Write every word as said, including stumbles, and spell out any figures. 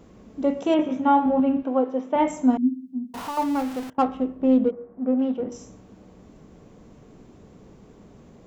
The case is now moving towards assessment into how much the club should pay the damages.